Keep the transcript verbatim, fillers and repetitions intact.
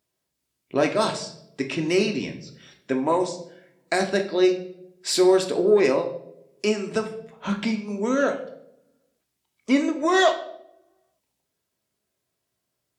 Like us, the Canadians, the most ethically sourced oil in the fucking world. In the world.